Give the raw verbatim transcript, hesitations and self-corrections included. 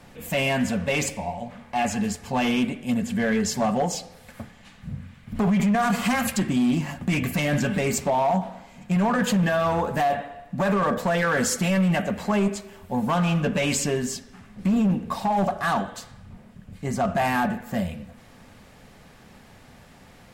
fans of baseball as it is played in its various levels. But we do not have to be big fans of baseball in order to know that whether a player is standing at the plate or running the bases, being called out is a bad thing.